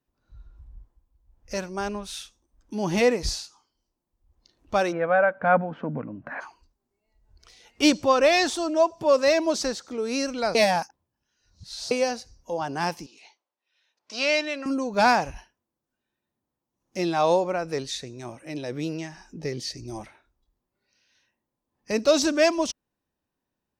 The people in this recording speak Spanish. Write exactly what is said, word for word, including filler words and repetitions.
hermanos, mujeres, para llevar a cabo su voluntad. Y por eso no podemos excluirlas a ellas o a nadie. Tienen un lugar en la obra del Señor, en la viña del Señor. Entonces vemos